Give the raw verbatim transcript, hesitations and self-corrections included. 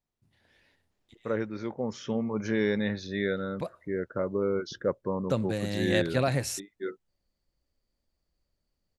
para reduzir o consumo de energia, né? Pa- Porque acaba escapando um pouco Também, é porque de ela, rec-